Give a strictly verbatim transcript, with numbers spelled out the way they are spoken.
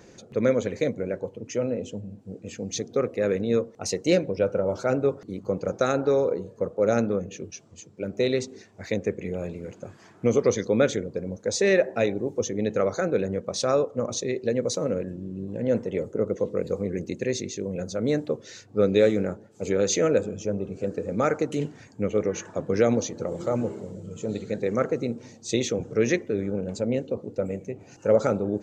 Tomemos el ejemplo, la construcción es un, es un sector que ha venido hace tiempo ya trabajando y contratando, incorporando en sus, en sus planteles a gente privada de libertad. Nosotros el comercio lo tenemos que hacer, hay grupos, se viene trabajando el año pasado, no, hace, el año pasado no, el año anterior, creo que fue por el dos mil veintitrés, se hizo un lanzamiento donde hay una asociación, la Asociación de Dirigentes de Marketing, nosotros apoyamos y trabajamos con la Asociación de Dirigentes de Marketing, se hizo un proyecto y un lanzamiento justamente trabajando.